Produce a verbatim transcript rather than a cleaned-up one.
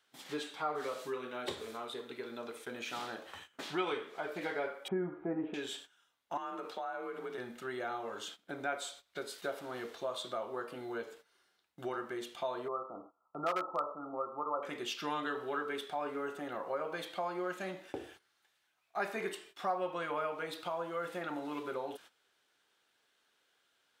this powdered up really nicely, and I was able to get another finish on it. Really, I think I got two finishes on the plywood within three hours, and that's that's definitely a plus about working with water-based polyurethane. Another question was, what do I think is stronger, water-based polyurethane or oil-based polyurethane? I think it's probably oil-based polyurethane. I'm a little bit old.